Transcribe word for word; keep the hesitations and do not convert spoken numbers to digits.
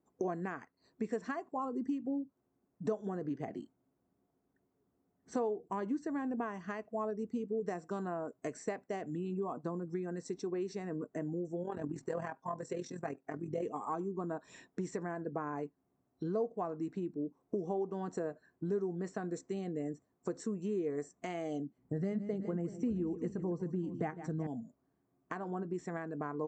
or not, because high quality people don't want to be petty. So are you surrounded by high quality people that's going to accept that me and you don't agree on the situation and, and move on, and we still have conversations like every day? Or are you going to be surrounded by low quality people who hold on to little misunderstandings for two years and then think when they see you, it's supposed to be back to normal? I don't want to be surrounded by low